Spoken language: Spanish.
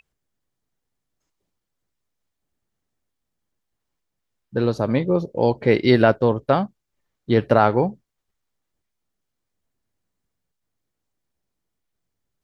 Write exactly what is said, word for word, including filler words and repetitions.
De los amigos, ok. ¿Y la torta? ¿Y el trago?